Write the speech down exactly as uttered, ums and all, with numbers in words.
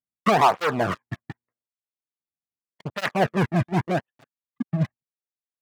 不好混的。